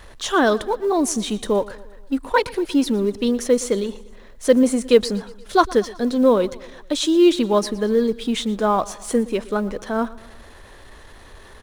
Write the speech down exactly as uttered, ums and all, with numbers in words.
"Child, what nonsense you talk! You quite confuse me with being so silly," said Missus Gibson, fluttered and annoyed, as she usually was with the Lilliputian darts Cynthia flung at her.